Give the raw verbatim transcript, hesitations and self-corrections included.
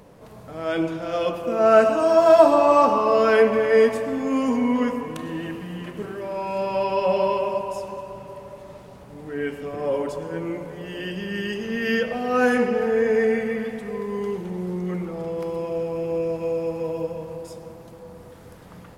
And help that I may to thee be brought. Withouten thee I may do naught.